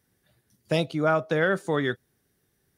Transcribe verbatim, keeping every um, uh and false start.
Thank you out there for your